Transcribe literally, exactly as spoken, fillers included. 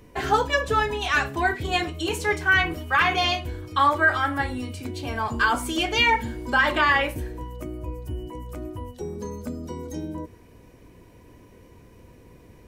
I hope you'll join me at four p m Eastern Time Friday over on my YouTube channel. I'll see you there. Bye guys.